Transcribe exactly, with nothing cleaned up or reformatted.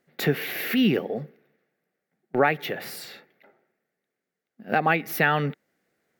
to feel righteous. That might sound